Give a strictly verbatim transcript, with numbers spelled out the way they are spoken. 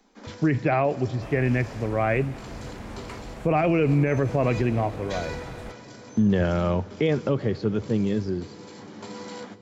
freaked out when she's standing next to the ride. But I would have never thought of getting off the ride. No. And okay, so the thing is, is